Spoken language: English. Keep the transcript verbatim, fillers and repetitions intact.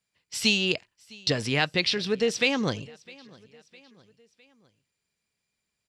C. Does he have pictures with his family?